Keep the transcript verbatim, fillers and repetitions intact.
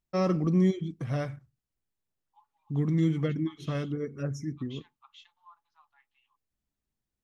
यार good news है। Good news bad news शायद ऐसी थी वो।